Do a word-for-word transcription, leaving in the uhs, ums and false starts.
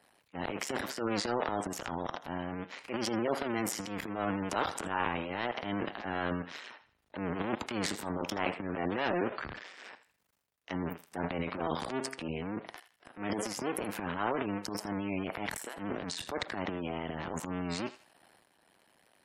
Ja, ik zeg sowieso altijd al, um, kijk, er zijn heel veel mensen die gewoon een dag draaien en um, een beroep kiezen van dat lijkt me wel leuk. En daar ben ik wel goed in. Maar dat is niet in verhouding tot wanneer je echt een, een sportcarrière of een muziek